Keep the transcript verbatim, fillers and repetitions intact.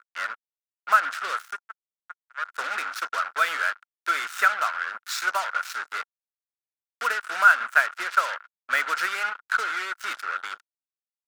年，曼彻斯特总领事馆官员对香港人施暴的事件。布雷弗曼在接受美国之音特约记者李